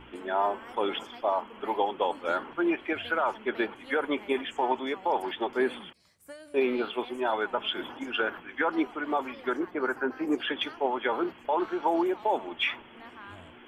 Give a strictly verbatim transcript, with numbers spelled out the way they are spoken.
dnia, to już trwa drugą dobę. To nie jest pierwszy raz, kiedy zbiornik Nielisz powoduje powódź. No to jest niezrozumiałe dla wszystkich, że zbiornik, który ma być zbiornikiem retencyjnym przeciwpowodziowym, on wywołuje powódź.